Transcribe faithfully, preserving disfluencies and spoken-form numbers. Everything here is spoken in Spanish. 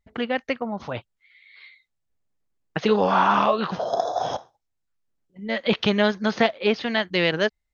explicarte cómo fue. Así como, wow, es que no, no sé, es una, de verdad.